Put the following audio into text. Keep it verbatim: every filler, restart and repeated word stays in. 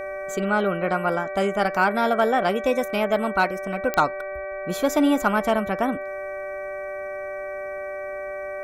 సినిమాలు ఉండడం వల్ల తదితర కారణాల వల్ల రవితేజ స్నేహధర్మం పాటిస్తున్నట్టు టాక్. విశ్వసనీయ సమాచారం ప్రకారం